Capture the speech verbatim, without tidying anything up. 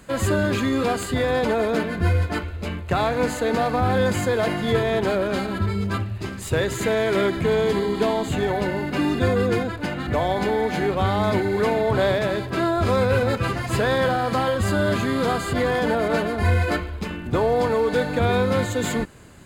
Ce jurassienne, car c'est ma valse, c'est la tienne, c'est celle que nous dansions tous deux, dans mon Jura où l'on est heureux. C'est la valse jurassienne, dont nos deux cœurs se soufflent.